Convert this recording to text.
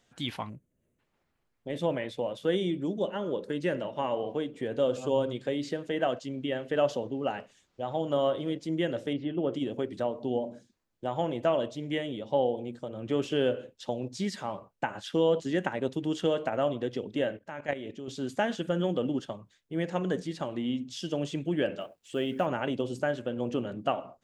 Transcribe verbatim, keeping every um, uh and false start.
地方。没错没错，所以如果按我推荐的话，我会觉得说你可以先飞到金边，飞到首都来，然后呢，因为金边的飞机落地的会比较多，然后你到了金边以后，你可能就是从机场打车，直接打一个突突车打到你的酒店，大概也就是三十分钟的路程，因为他们的机场离市中心不远的，所以到哪里都是三十分钟就能到。